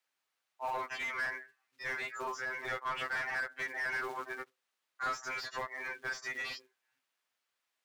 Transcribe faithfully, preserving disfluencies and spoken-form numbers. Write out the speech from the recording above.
All three men, their vehicles and their contraband have been handed over to the customs for an investigation.